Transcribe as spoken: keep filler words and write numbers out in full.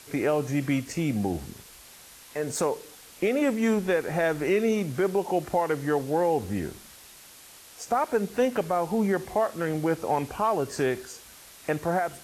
the L G B T movement. And so any of you that have any biblical part of your worldview, stop and think about who you're partnering with on politics and perhaps